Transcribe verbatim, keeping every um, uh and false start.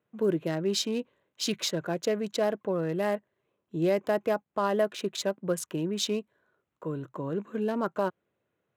भुरग्यांविशीं शिक्षकाचे विचार पळयल्यार येता त्या पालक शिक्षक बसकेविशीं कलकल भरला म्हाका.